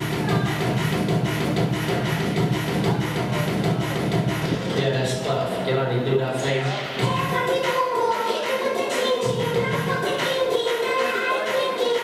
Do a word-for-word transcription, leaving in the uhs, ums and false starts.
Dia ada spot jalan itu udah frame.